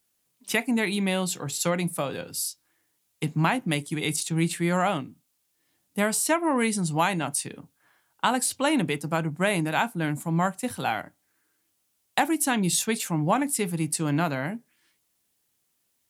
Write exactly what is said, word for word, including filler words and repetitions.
checking their emails or sorting photos. It might make you itch to reach for your own. There are several reasons why not to. I'll explain a bit about the brain that I've learned from Mark Tichelaar. Every time you switch from one activity to another,